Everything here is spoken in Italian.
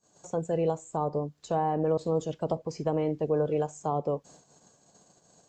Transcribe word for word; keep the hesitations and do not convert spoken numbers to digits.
abbastanza rilassato, cioè me lo sono cercato appositamente quello rilassato.